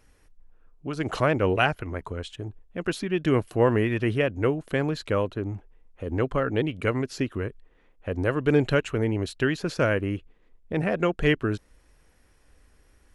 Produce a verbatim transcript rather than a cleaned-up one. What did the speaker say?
was inclined to laugh at my question, and proceeded to inform me that he had no family skeleton, had no part in any government secret, had never been in touch with any mysterious society, and had no papers.